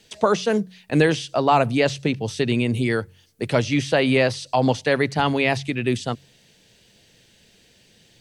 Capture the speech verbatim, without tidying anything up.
person, and there's a lot of yes people sitting in here because you say yes almost every time we ask you to do something.